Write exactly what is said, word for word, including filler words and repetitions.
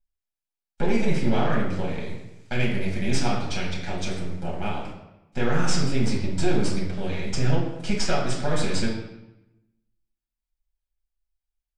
But even if you are an employee, and even if it is hard to change a culture from the bottom up, there are some things you can do as an employee to help kickstart this process of